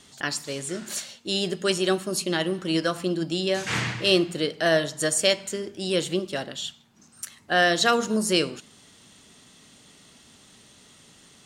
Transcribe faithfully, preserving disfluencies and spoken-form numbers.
às treze, e depois irão funcionar um período ao fim do dia entre as dezassete e as vinte horas. Já os museus